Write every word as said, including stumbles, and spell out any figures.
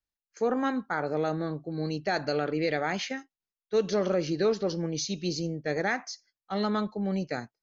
Formen part de la Mancomunitat de la Ribera Baixa tots els regidors dels municipis integrats en la Mancomunitat.